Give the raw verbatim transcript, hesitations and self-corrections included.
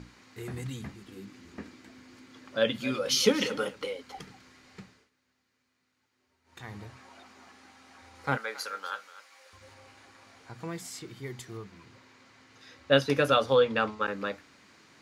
Emery. Are you sure about that? Kinda. Kind of maybe so or not. How come I hear two of you? That's because I was holding down my mic.